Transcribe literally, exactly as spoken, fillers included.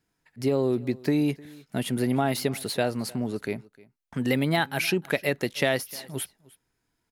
делаю биты, в общем, занимаюсь всем, что связано с музыкой. Для меня ошибка — это часть